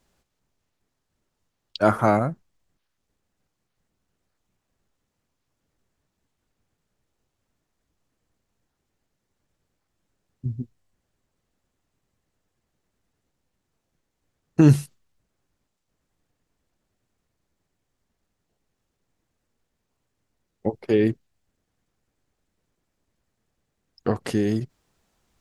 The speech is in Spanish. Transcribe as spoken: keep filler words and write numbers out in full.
Ajá. Ujú. Mm. Ok, ok.